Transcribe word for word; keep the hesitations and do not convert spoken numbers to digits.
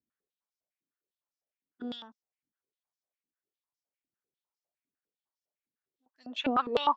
إمم. إن شاء الله.